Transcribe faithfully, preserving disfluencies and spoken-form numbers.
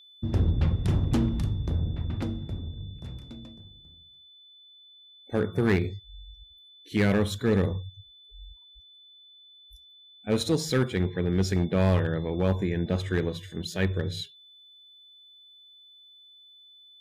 Part three. Chiaroscuro. I was still searching for the missing daughter of a wealthy industrialist from Cyprus.